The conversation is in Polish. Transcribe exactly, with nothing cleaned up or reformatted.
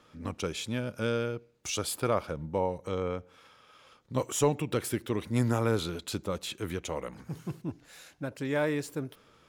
jednocześnie e, przestrachem, bo e, no, są tu teksty, których nie należy czytać wieczorem. Znaczy ja jestem